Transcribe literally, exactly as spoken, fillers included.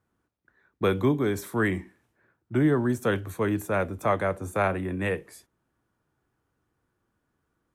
But Google is free. Do your research before you decide to talk out the side of your necks.